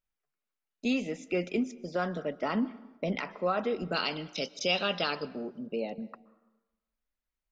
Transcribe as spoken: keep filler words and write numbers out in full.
Dieses gilt insbesondere dann, wenn Akkorde über einen Verzerrer dargeboten werden.